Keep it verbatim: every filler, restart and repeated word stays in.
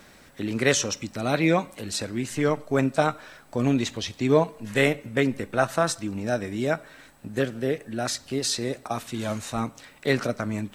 el ingreso hospitalario, el servicio cuenta con un dispositivo de veinte plazas de unidad de día, desde las que se afianza el tratamiento